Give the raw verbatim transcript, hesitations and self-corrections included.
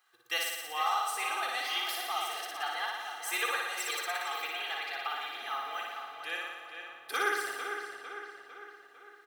d'espoir. C'est l'O M S, j'ai vu ça passer la semaine dernière, c'est l'O M S qui espère en finir avec la pandémie en moins de deux ans.